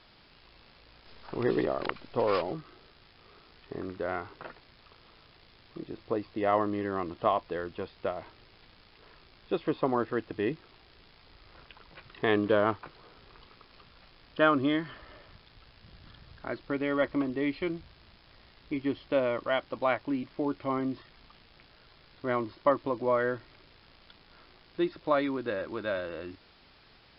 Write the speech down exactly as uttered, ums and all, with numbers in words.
So here we are with the Toro, and uh, we just placed the hour meter on the top there, just uh, just for somewhere for it to be. And uh, down here, as per their recommendation, you just uh, wrap the black lead four times around the spark plug wire. They supply you with a with a